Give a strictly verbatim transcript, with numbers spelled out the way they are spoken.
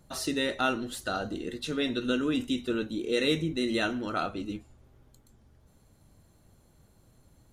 Abbaside al-Mustadi, ricevendo da lui il titolo di eredi degli Almoravidi.